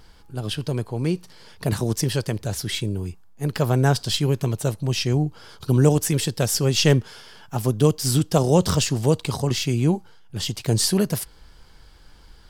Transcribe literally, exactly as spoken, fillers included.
לרשות המקומית, כי אנחנו רוצים שאתם תעשו שינוי. אין כוונה שתשאירו את המצב כמו שהוא, אנחנו גם לא רוצים שתעשו איזשהם עבודות זוטרות חשובות ככל שיהיו, אלא שתיכנסו לתפקיד.